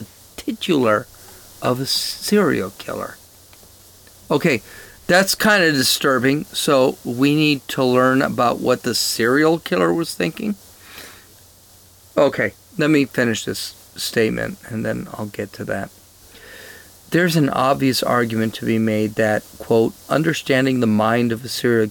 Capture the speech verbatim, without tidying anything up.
titular of a serial killer. Okay, that's kind of disturbing, so we need to learn about what the serial killer was thinking. Okay, let me finish this statement, and then I'll get to that. There's an obvious argument to be made that, quote, understanding the mind of a serial